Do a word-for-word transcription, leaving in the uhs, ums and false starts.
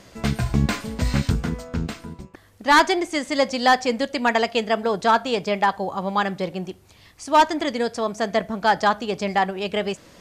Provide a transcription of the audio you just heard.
రాజన్న సిరిసిల్ల జిల్లా చెందుర్తి మండల కేంద్రంలో జాతీయ జెండాకు అవమానం జరిగింది. స్వాతంత్ర్య దినోత్సవం సందర్భంగా జాతీయ జెండాను ఎగురవేసి